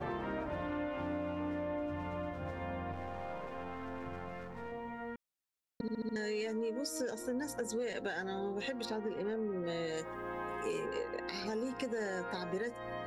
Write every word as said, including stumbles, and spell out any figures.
يعني بص، اصل الناس اذواق بقى، انا ما بحبش عادل امام. آه، آه، عليه كده تعبيرات